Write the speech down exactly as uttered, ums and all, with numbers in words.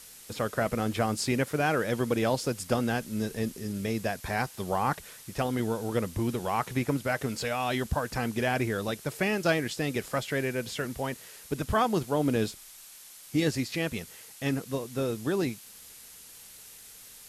Start crapping on John Cena for that, or everybody else that's done that and, and, and made that path. The Rock, you telling me we're, we're going to boo The Rock if he comes back and say, oh, you're part-time, get out of here. Like, the fans, I understand, get frustrated at a certain point, but the problem with Roman is he is he's champion, and the the really